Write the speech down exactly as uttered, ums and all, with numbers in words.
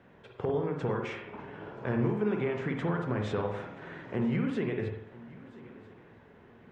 pulling the torch and moving the gantry towards myself and using it as